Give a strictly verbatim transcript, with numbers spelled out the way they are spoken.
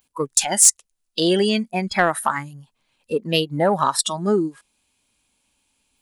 Grotesque, alien, and terrifying, it made no hostile move.